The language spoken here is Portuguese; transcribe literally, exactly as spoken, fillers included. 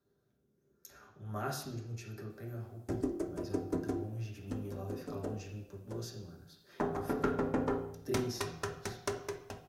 O máximo de motivo que eu tenho é a roupa, mas a roupa tá longe de mim e ela vai ficar longe de mim por duas semanas. Eu fico três semanas.